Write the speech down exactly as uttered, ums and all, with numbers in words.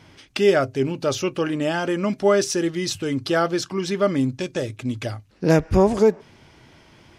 che, ha tenuto a sottolineare, non può essere visto in chiave esclusivamente tecnica. La povera